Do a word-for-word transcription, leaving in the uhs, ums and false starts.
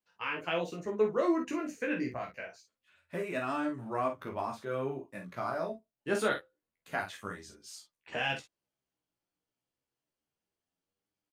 I'm Kyle Olson from the Road to Infinity podcast. Hey, and I'm Rob Kavasco. And Kyle? Yes, sir. Catchphrases. Catch.